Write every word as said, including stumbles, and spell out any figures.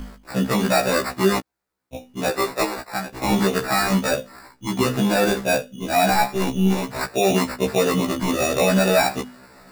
some things about their experience. You know, those things kind of change over time, but you get to notice that, you know, an athlete needs four weeks before they need to do that, or another athlete